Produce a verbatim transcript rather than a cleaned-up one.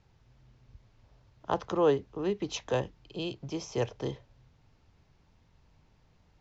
открой выпечка и десерты